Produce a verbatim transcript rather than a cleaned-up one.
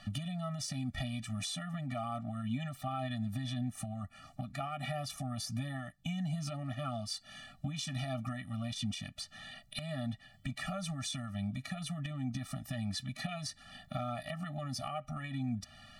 getting on the same page. We're serving God. We're unified in the vision for what God has for us there in his own house. We should have great relationships. And because we're serving, because we're doing different things, because uh, everyone is operating